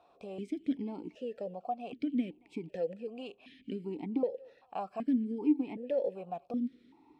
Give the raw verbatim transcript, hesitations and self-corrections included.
Thế rất thuận lợi khi có mối quan hệ tốt đẹp, truyền thống hữu nghị đối với Ấn Độ, à, khá gần gũi với Ấn Độ về mặt tôn